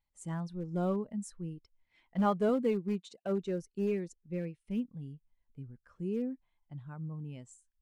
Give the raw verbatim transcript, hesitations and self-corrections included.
Sounds were low and sweet, and although they reached Ojo's ears very faintly, they were clear and harmonious.